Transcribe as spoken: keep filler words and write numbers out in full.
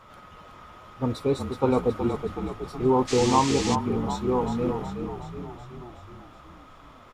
Doncs fes tot allò que et dic. Escriu el teu nom i a continuació el meu.